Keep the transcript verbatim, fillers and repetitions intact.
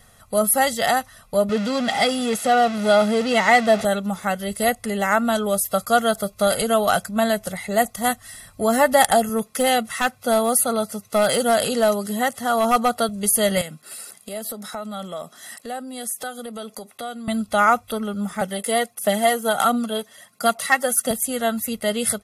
وفجأة وبدون أي سبب ظاهري عادت المحركات للعمل واستقرت الطائرة وأكملت رحلتها، وهدأ الركاب حتى وصلت الطائرة إلى وجهتها وهبطت بسلام. يا سبحان الله، لم يستغرب القبطان من تعطل المحركات، فهذا أمر قد حدث كثيرا في تاريخ